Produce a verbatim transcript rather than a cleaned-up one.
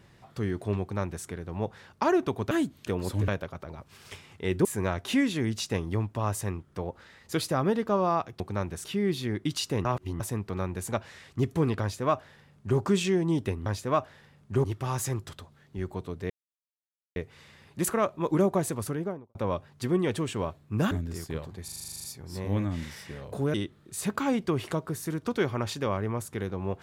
という項目なんですけれども、あると答えって思ってられた方が、えー、ドイツが きゅうじゅういちてんよんパーセント、そしてアメリカは僕なんです きゅうじゅういちてんななパーセント なんですが、日本に関しては ろくじゅうにてんに に関しては にパーセント ということで、ですから、まあ、裏を返せばそれ以外の方は自分には長所はないっていうことですよね。そうなんですよ。こうやって世界と比較するとという話ではありますけれども、